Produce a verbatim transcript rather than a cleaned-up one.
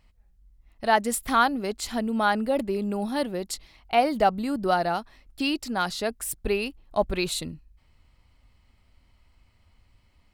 ਰਾਜਸਥਾਨ ਵਿੱਚ ਹਨੁਮਾਨਗੜ੍ਹ ਦੇ ਨੌਹਰ ਵਿੱਚ ਐੱਲ ਡਬਲਿਊ ਦੁਆਰਾ ਕੀਟਨਾਸ਼ਕ ਸਪਰੇਅ ਆਪਰੇਸ਼ਨ